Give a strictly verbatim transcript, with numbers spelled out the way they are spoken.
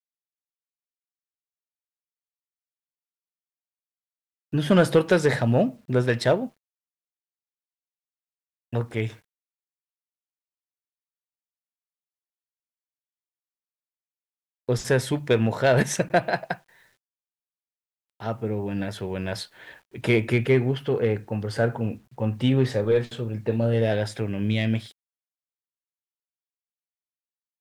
¿No son las tortas de jamón, las del Chavo? Ok. O sea, súper mojadas. Ah, pero buenazo, buenazo. Qué, qué, qué gusto eh, conversar con, contigo y saber sobre el tema de la gastronomía mexicana.